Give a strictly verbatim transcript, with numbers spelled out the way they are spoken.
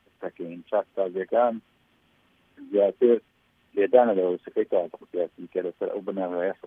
takiinsaastaajekaan እግዚአብሔር ሌዳን ለወሰከታ ተቆጣጣሪ ከለሰ ኦብና ያስ